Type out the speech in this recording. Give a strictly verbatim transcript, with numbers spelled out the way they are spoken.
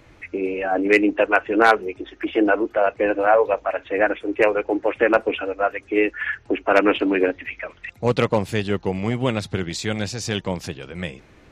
eh, a nivel internacional de que se fixe na ruta da Pedra da Auga para chegar a Santiago de Compostela, pois a verdade é que pois para nós é moi gratificante. Outro concello con moi buenas previsións é el concello de Mei.